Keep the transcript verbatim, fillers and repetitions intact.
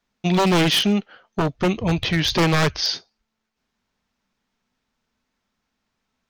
Only Nation open on Tuesday nights.